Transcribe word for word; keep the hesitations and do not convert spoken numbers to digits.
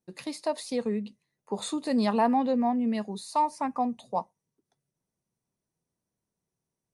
de Christophe Sirugue pour soutenir l'amendement numéro cent cinquante-trois.